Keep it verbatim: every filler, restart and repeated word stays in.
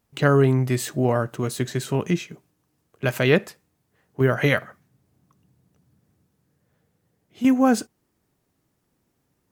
carrying this war to a successful issue. Lafayette, we are here. He was